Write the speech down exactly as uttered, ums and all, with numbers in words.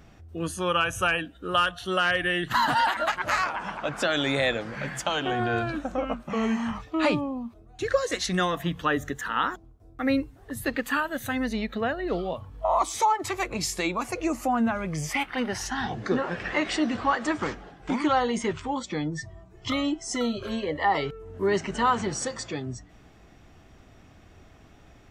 Or should I say, lunch lady? I totally had him. I totally did. So funny. Hey, do you guys actually know if he plays guitar? I mean, is the guitar the same as a ukulele or what? Oh, scientifically, Steve, I think you'll find they're exactly the same. Oh, good. No, okay. Actually, they're quite different. Ukuleles have four strings, G, C, E, and A, whereas guitars have six strings.